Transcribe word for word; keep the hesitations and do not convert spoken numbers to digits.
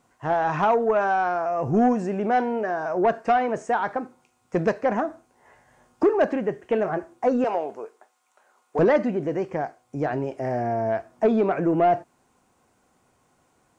هاو هوز لمن وات تايم الساعة كم تتذكرها. كل ما تريد تتكلم عن أي موضوع ولا توجد لديك يعني أي معلومات